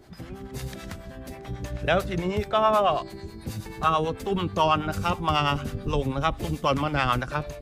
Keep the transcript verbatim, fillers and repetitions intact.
แล้วทีนี้ก็เอาตุ้มตอนนะครับมาลงนะครับตุ้มตอนมะนาวนะครับ